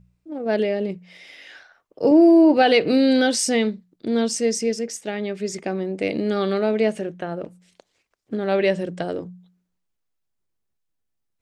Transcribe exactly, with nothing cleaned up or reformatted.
Ah, vale, vale. Uh, vale, mm, no sé. No sé si es extraño físicamente. No, no lo habría acertado. No lo habría acertado.